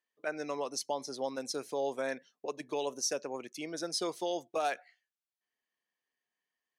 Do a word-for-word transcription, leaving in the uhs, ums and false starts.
depending on what the sponsors want and so forth, and what the goal of the setup of the team is and so forth. But